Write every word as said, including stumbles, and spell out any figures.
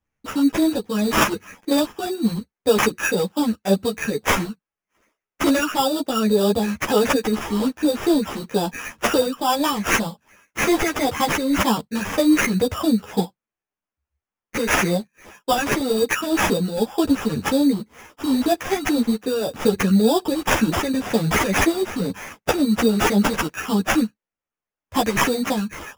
空间的关系，连昏迷都是可望而不可及，只能毫无保留地投射着一个又一个催花辣手，施加在他身上那分层的痛苦。这时，王世维充血模糊的眼睛里隐约看见一个有着魔鬼曲线的粉色身影渐渐向自己靠近，他的心脏